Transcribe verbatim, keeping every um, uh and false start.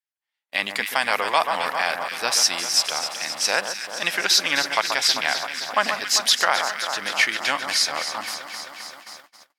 And you can find out a lot more at the seeds dot n z. And if you're listening in a podcasting app, why not hit subscribe to make sure you don't miss out on